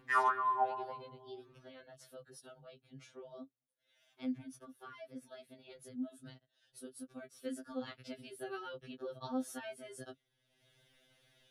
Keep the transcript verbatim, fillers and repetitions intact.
Creating an eating plan that's focused on weight control. And principle five is life-enhancing movement, so it supports physical activities that allow people of all sizes